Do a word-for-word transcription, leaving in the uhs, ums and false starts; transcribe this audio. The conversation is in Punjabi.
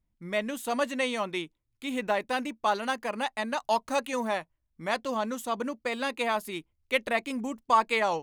ਮੈਨੂੰ ਸਮਝ ਨਹੀਂ ਆਉਂਦੀ ਕਿ ਹਦਾਇਤਾਂ ਦੀ ਪਾਲਣਾ ਕਰਨਾ ਇੰਨਾ ਔਖਾ ਕਿਉਂ ਹੈ। ਮੈਂ ਤੁਹਾਨੂੰ ਸਭ ਨੂੰ ਪਹਿਲਾਂ ਕਿਹਾ ਸੀ ਕਿ ਟ੍ਰੈਕਿੰਗ ਬੂਟ ਪਾ ਕੇ ਆਓ।